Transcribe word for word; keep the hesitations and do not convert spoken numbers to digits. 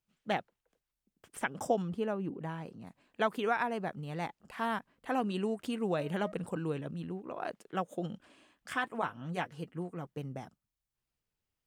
แบบสังคมที่เราอยู่ได้อย่างเงี้ยเราคิดว่าอะไรแบบนี้แหละถ้าถ้าเรามีลูกที่รวยถ้าเราเป็นคนรวยแล้วมีลูกเราเราคงคาดหวังอยากเห็นลูกเราเป็นแบบ